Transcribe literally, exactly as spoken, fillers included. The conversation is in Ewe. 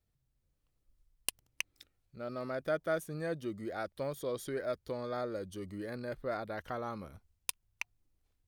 Nɔnɔmetata si nye dzogoe atɔ̃ sɔsɔe etɔ̃ la le dzogoe ene ƒe aɖaka la me.